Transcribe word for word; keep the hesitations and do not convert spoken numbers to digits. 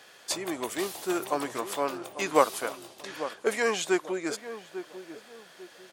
Sim, amigo ouvinte, ao microfone Eduardo Ferro. Aviões da coligação...